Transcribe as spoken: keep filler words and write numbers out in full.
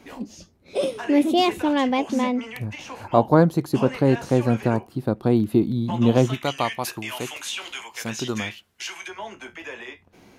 Monsieur ressemble à Batman. Ouais. Alors le problème c'est que c'est pas très très interactif. Après il fait, il, il ne réagit pas par rapport à ce que vous faites. C'est un peu dommage. Je vous demande de pédaler